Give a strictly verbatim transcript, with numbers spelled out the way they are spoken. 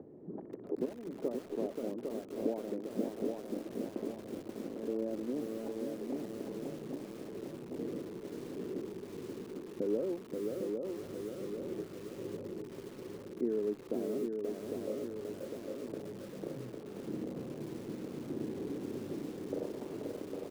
Hello, hello, hello, hello, hello. Eerily silent, eerily silent.